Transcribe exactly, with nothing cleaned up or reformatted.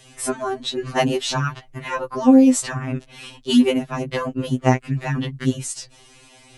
some lunch and plenty of shot, and have a glorious time, even if I don't meet that confounded beast.